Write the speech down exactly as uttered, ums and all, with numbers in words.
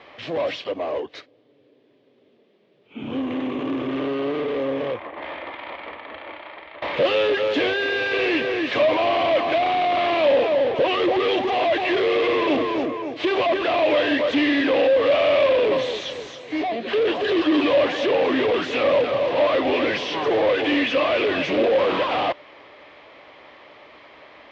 Flush them out. Hey, T! Come on now! I will find you! Give up now, eighteen, or else! If you do not show yourself, I will destroy these islands one after.